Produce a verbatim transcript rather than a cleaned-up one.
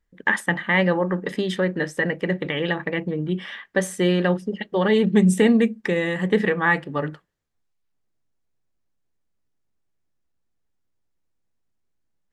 احسن حاجه برضه بيبقى فيه شويه نفسنا كده في العيله وحاجات من دي. بس لو في حد قريب من سنك آه، هتفرق معاكي برضه.